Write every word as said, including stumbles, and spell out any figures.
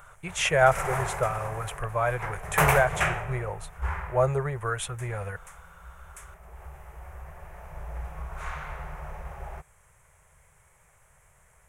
Each shaft in the style was provided with two ratcheted wheels, one the reverse of the other.